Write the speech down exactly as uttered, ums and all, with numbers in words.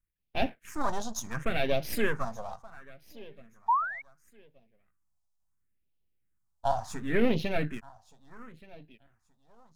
哎，父老年是几月份来着？四月份是吧？四月份是吧？四月份是吧？哦，也就是说你现在比，也就是说你现在比。